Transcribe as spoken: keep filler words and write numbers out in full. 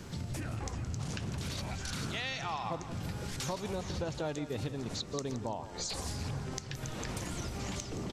Yeah! Probably, probably not the best idea to hit an exploding box.